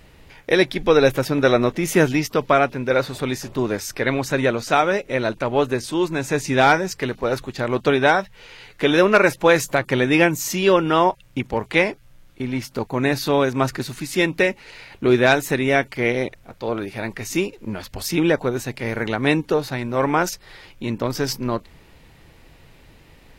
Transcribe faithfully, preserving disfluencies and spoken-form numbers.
El equipo de la Estación de las Noticias listo para atender a sus solicitudes. Queremos ser, ya lo sabe, el altavoz de sus necesidades, que le pueda escuchar la autoridad, que le dé una respuesta, que le digan sí o no y por qué, y listo. Con eso es más que suficiente. Lo ideal sería que a todos le dijeran que sí. No es posible, acuérdese que hay reglamentos, hay normas, y entonces no